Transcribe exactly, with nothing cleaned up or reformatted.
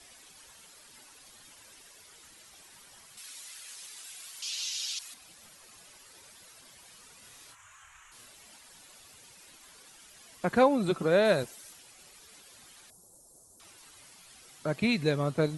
اكون ذكريات. اكيد لما انت